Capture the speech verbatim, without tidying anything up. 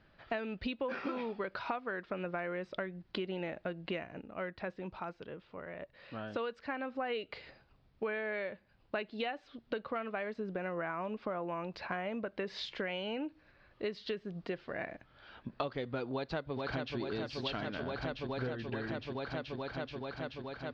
And people who recovered from the virus are getting it again or testing positive for it. Right. So it's kind of like we're like, yes, the coronavirus has been around for a long time, but this strain is just different. Okay, but what type of what country type of, what is type of, China? What type of what type of what type of what type of what type of what type of what type of what type